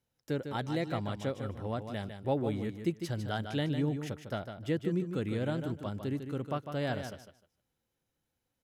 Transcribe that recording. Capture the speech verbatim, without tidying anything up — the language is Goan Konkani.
तर आदल्या कामाच्या अणभवांतल्यान वा वैयक्तीक छंदांतल्यान येवंक शकता जे तुमी करियरांत रुपांतरीत करपाक तयार आसात.